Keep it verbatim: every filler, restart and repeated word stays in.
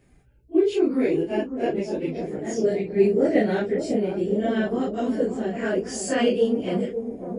Wouldn't you agree that that, that makes a big difference? I would agree. What an opportunity. You know, I've often thought how exciting and